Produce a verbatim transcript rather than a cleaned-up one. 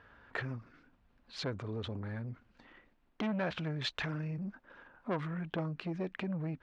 "Come," said the little man, "do not lose time over a donkey that can weep